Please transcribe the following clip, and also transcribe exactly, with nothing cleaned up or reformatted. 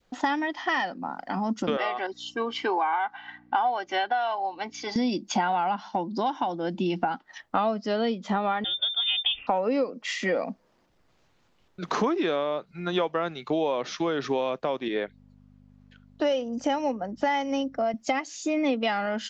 summertime 嘛，然后准备着出去玩、啊、然后我觉得我们其实以前玩了好多好多地方，然后我觉得以前玩好有趣哦。可以啊，那要不然你给我说一说到底。对，以前我们在那个嘉西那边的时